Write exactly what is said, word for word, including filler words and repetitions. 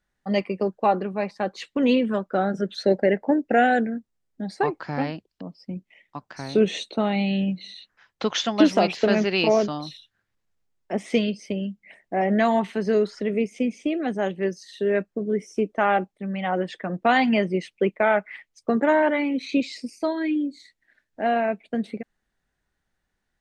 onde é que aquele quadro vai estar disponível, caso a pessoa queira comprar. Não sei, Ok, pronto, assim. ok. Sugestões. Tu Tu costumas muito sabes, também fazer isso? podes. Assim, sim. Ah, não a fazer o serviço em si, mas às vezes a publicitar determinadas campanhas e explicar se comprarem X sessões, ah, portanto fica